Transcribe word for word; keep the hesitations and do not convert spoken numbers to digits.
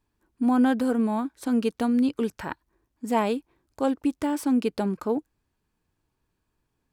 मनधर्म संगीतमनि उल्था, जाय कल्पिता संगीतमखौ